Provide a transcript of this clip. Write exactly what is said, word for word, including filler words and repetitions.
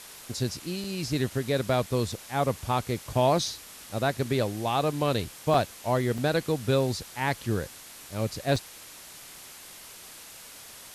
So it's easy to forget about those out-of-pocket costs. Now, that could be a lot of money, but are your medical bills accurate? Now, it's estimated